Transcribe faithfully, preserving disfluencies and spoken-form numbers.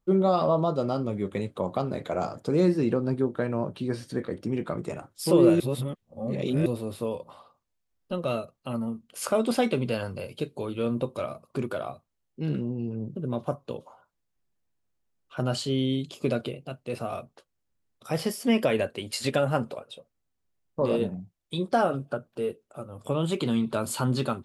自分がはまだ何の業界に行くか分かんないから、とりあえずいろんな業界の企業説明会行ってみるかみたいな。そうだね、そうそう。いや、いいそうそうそう。なんか、あの、スカウトサイトみたいなんで、結構いろんなとこから来るから、うんうんうん。で、まあ、パッと話聞くだけ。だってさ、会社説明会だっていちじかんはんとかでしょ。そうだね。インターンだって、あの、この時期のインターンさんじかん